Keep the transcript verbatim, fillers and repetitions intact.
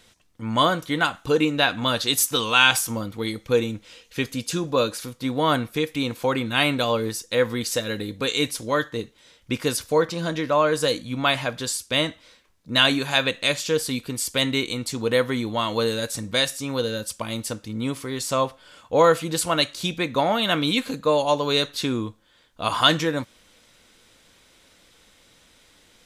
month, you're not putting that much. It's the last month where you're putting fifty-two bucks, fifty-one, fifty, and forty-nine dollars every Saturday. But it's worth it because fourteen hundred dollars that you might have just spent, now you have it extra so you can spend it into whatever you want, whether that's investing, whether that's buying something new for yourself, or if you just want to keep it going. I mean, you could go all the way up to a hundred and